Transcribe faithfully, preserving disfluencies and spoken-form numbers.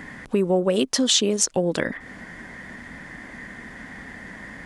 We will wait till she is older.